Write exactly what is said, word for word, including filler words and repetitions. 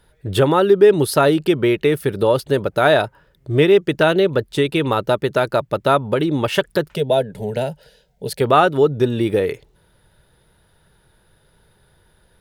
जमालिब-ए-मुसाई के बेटे फ़िरदौस ने बताया, मेरे पिता ने बच्चे के माता-पिता का पता बड़ी मशक्क़त के बाद ढूँढा, उसके बाद वो दिल्ली गए।